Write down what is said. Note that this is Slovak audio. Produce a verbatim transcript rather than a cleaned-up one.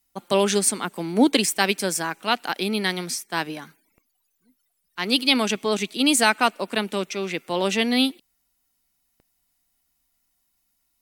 položil som ako múdry staviteľ základ a iný na ňom stavia. A nikto nemôže položiť iný základ, okrem toho, čo už je položený.